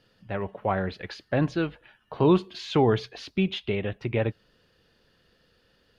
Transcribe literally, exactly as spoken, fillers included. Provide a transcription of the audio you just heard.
that requires expensive, closed-source speech data to get a